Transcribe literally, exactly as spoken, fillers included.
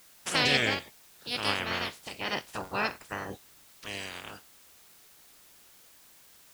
So you did, you did manage to get it to work then. Yeah.